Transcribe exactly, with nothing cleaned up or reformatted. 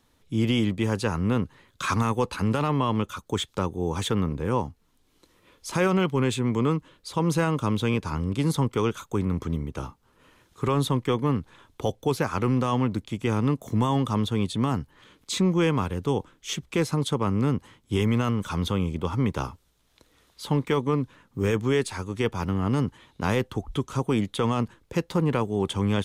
일희일비하지 않는 강하고 단단한 마음을 갖고 싶다고 하셨는데요. 사연을 보내신 분은 섬세한 감성이 담긴 성격을 갖고 있는 분입니다. 그런 성격은 벚꽃의 아름다움을 느끼게 하는 고마운 감성이지만 친구의 말에도 쉽게 상처받는 예민한 감성이기도 합니다. 성격은 외부의 자극에 반응하는 나의 독특하고 일정한 패턴이라고 정의할